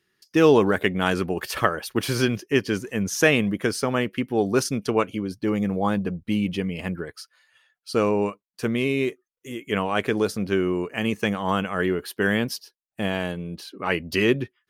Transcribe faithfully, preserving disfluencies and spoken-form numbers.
still a recognizable guitarist, which is in, it is insane because so many people listened to what he was doing and wanted to be Jimi Hendrix. So to me, you know, I could listen to anything on Are You Experienced? And I did